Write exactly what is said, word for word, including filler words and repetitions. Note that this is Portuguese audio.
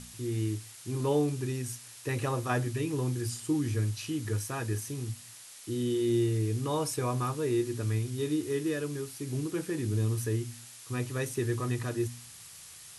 que em Londres tem aquela vibe bem Londres suja, antiga, sabe, assim? E, nossa, eu amava ele também. E ele, ele era o meu segundo preferido, né? Eu não sei como é que vai ser, ver com a minha cabeça.